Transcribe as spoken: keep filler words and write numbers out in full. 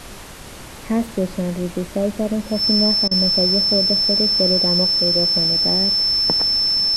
هستشون ریزی سعی کردم کسی نفهمه تا یه خورده خودش دل و دماغ پیدا کنه. بعد